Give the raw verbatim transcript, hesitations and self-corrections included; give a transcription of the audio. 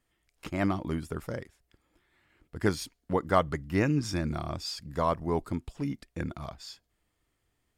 cannot lose their faith. Because what God begins in us, God will complete in us.